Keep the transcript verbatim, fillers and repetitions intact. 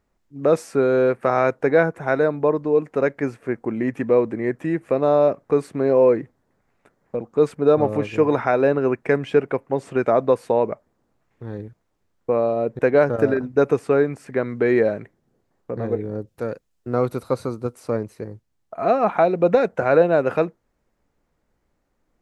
بس آه، فاتجهت حاليا برضو، قلت ركز في كليتي بقى ودنيتي، فانا قسم اي اي. فالقسم ده ما اه فيهوش جامد. شغل حاليا غير كام شركة في مصر يتعدى الصوابع. ايوه. فاتجهت انت للداتا ساينس جنبية يعني. فانا بك... ايوه انت ناوي تتخصص داتا ساينس يعني؟ اه حال بدأت حاليا، انا دخلت